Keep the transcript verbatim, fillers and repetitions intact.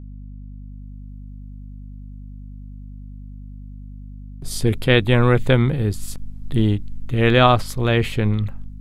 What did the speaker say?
Circadian rhythm is the daily oscillation